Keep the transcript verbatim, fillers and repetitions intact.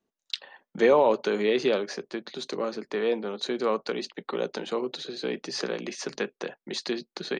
Veoautojuhi esialgsete ütluste kohaselt ei veendunud sõiduauto ristmiku ületamise ohutuses ja sõitis sellele lihtsalt ette, mistõttu